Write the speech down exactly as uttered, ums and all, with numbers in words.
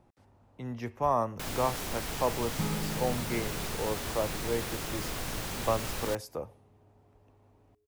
In Japan, Gust has published its own games or collaborated with Banpresto.